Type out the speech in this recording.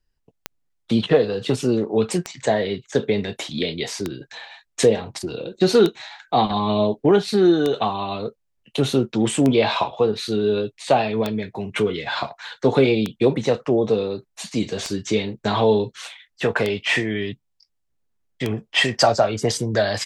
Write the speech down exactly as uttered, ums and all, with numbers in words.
的确的，就是我自己在这边的体验也是这样子的，就是呃，无论是呃，就是读书也好，或者是在外面工作也好，都会有比较多的自己的时间，然后就可以去就去找找一些新的